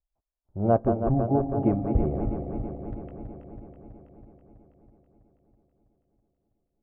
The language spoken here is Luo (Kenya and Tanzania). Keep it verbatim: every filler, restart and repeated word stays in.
Ng'ato tugo gi mbele.